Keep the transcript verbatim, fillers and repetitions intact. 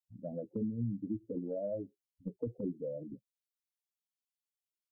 dans la commune bruxelloise de Koselberg.